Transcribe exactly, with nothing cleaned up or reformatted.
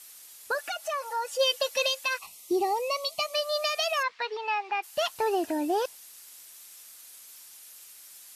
モカちゃんが教えてくれたいろんな見た目になれるアプリなんだって。どれどれ？